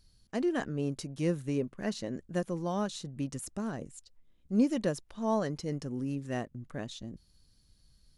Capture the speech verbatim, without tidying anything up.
I do not mean to give the impression that the law should be despised. Neither does Paul intend to leave that impression.